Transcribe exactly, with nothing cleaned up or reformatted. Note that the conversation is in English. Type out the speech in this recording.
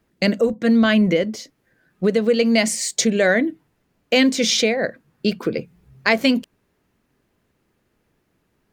and open-minded with a willingness to learn and to share equally. I think